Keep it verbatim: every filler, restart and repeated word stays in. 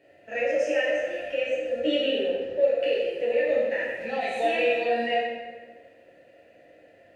Redes sociales, que es divino. ¿Por qué? Te voy a contar. No, es con